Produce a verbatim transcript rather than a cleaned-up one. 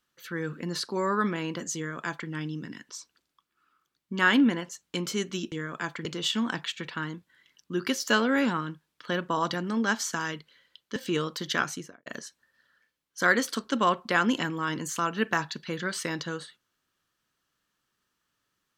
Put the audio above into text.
through, and the score remained at zero after ninety minutes. Nine minutes into the zero after additional extra time, Lucas Delarayon played a ball down the left side of the field to Jossie Zardes. Zardes took the ball down the end line and slotted it back to Pedro Santos,